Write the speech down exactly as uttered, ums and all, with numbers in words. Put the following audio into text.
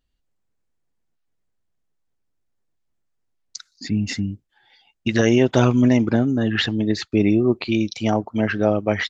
Sim, sim. E daí eu tava me lembrando, né, justamente desse período que tinha algo que me ajudava bastante